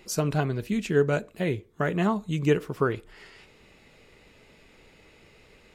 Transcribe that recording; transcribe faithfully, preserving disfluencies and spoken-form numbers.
sometime in the future, but hey, right now you can get it for free.